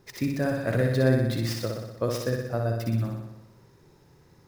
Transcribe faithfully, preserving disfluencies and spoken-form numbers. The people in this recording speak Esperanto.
Fiktita reĝa juĝisto, poste palatino.